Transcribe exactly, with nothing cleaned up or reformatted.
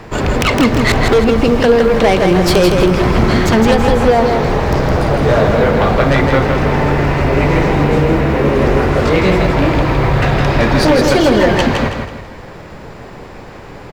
Baby pink colour में try करना चाहिए। आई थिंक सनग्लासेस यार अच्छे लग रहे हैं।